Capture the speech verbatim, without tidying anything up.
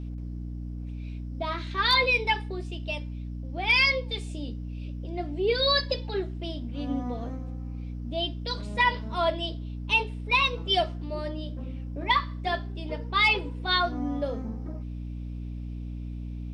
The Owl and the Pussycat went to sea in a beautiful figurine boat. They took some honey and plenty of money wrapped up in a five-pound note.